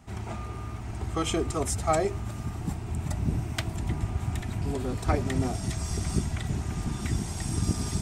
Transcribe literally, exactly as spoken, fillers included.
Push it until it's tight. A little bit of tighten the nut.